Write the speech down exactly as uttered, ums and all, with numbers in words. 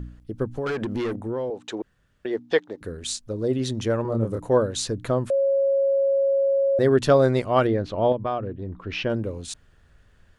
It purported to be a grove to which a party of picnickers, the ladies and gentlemen of the chorus, had come from. They were telling the audience all about it in crescendos.